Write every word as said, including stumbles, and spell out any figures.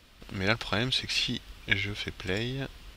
Mais là le problème c'est que si je fais play,